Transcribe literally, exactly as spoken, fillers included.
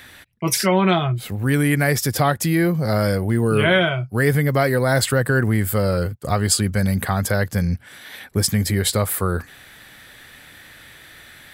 What's going on? It's really nice to talk to you. Uh, we were yeah. raving about your last record. We've uh, obviously been in contact and listening to your stuff for